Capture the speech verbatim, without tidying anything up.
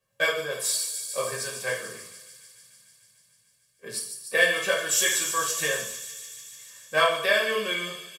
evidence of his integrity. It's Daniel chapter six and verse ten. Now when Daniel knew